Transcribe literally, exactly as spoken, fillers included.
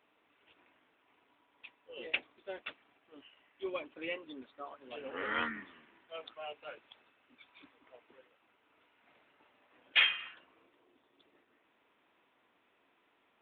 Yeah, you don't. You're waiting for the engine to start anyway. That's bad day.